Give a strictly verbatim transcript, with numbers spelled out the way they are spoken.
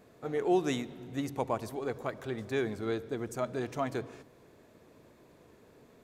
I mean, all the, these pop artists, what they're quite clearly doing is they were, they were, they were trying to